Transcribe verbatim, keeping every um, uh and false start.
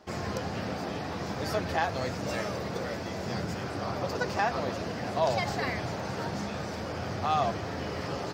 There's some cat noise in there. What's with the cat noise? Oh. Cheshire. Oh.